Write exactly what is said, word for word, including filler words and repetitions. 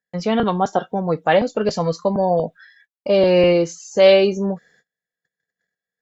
mencionas, vamos a estar como muy parejos porque somos como eh, seis mujeres